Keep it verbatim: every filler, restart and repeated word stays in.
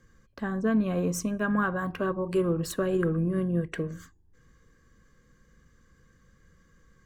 Tanzania y'esingamu abantu aboogera Oluswayiri olunyuunyuutuvu.